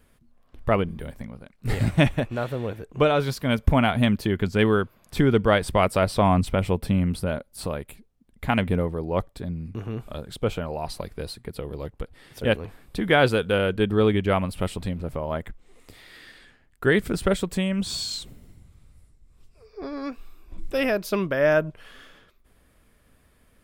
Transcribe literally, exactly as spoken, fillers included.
Probably didn't do anything with it. Yeah, nothing with it. But I was just going to point out him, too, because they were two of the bright spots I saw on special teams that's like kind of get overlooked, and mm-hmm. uh, especially in a loss like this, it gets overlooked. But Certainly. yeah, two guys that uh, did a really good job on special teams, I felt like. Great for the special teams. Mm, they had some bad.